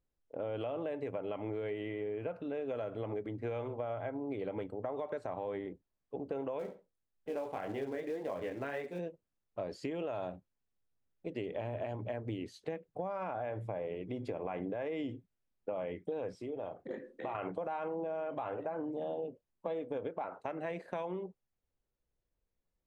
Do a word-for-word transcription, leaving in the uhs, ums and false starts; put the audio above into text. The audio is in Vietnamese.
Ờ, lớn lên thì vẫn làm người rất là- gọi là làm người bình thường, và em nghĩ là mình cũng đóng góp cho xã hội cũng tương đối, chứ đâu phải như mấy đứa nhỏ hiện nay cứ ở xíu là cái gì em em em bị stress quá em phải đi chữa lành đây, rồi cứ ở xíu là bạn có đang ờ, bạn có đang ờ, quay về với bản thân hay không.